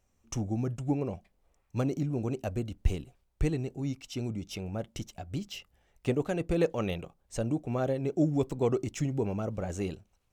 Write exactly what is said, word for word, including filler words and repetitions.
tugo maduong'no mane iluongo ni Abedi Pele. Pele ne oyik chieng' odiochieng' mar tich abich, kendo kane Pele onindo, sanduku mare ne owuoth godo e chuny boma mar Brazil.